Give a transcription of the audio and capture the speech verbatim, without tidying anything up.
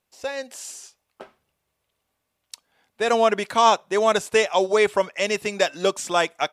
Sense. They don't want to be caught. They want to stay away from anything that looks like a